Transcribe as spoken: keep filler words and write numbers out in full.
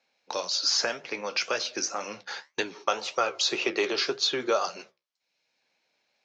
Gaußes Sampling und Sprechgesang nimmt manchmal psychedelische Züge an.